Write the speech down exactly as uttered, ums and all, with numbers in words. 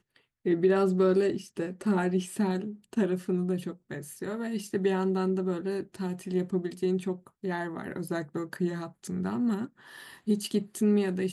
E, Biraz böyle işte tarihsel tarafını da çok besliyor ve işte bir yandan da böyle tatil yapabileceğin çok yer var. Özellikle o kıyı hattında ama hiç gittin mi ya da